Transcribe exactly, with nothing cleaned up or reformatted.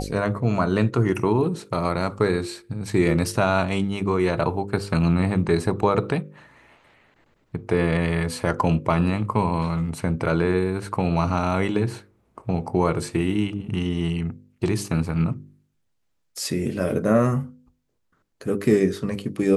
eran como más lentos y rudos. Ahora pues, si bien está Íñigo y Araujo que están en- de ese porte, te, se acompañan con centrales como más hábiles, como Cubarsí y Christensen, ¿no? Sí, la verdad, creo que es un equipo